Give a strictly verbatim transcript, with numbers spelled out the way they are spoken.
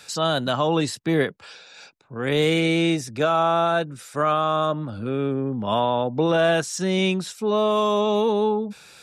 Son, the Holy Spirit. Praise God, from whom all blessings flow.